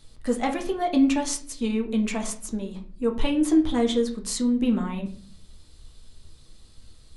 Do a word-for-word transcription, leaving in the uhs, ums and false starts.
Because everything that interests you interests me. Your pains and pleasures would soon be mine.